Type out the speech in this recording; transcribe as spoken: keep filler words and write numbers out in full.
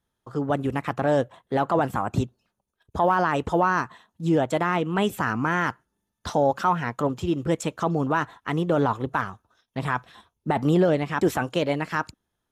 คือวันหยุดนักขัตฤกษ์แล้วก็วันเสาร์อาทิตย์เพราะว่าอะไรเพราะว่าเหยื่อจะได้ไม่สามารถโทรเข้าหากรมที่ดินเพื่อเช็คข้อมูลว่าอันนี้โดนหลอกหรือเปล่านะครับแบบนี้เลยนะครับจุดสังเกตเลยนะครับ